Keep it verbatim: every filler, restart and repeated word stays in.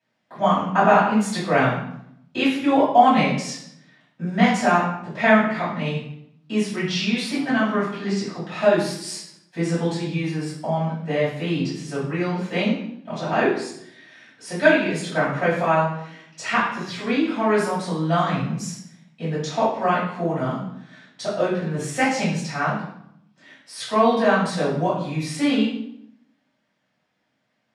one about Instagram. If you're on it, Meta, the parent company, is reducing the number of political posts visible to users on their feed. This is a real thing, not a hoax. So go to your Instagram profile, tap the three horizontal lines in the top right corner to open the Settings tab, scroll down to What You See,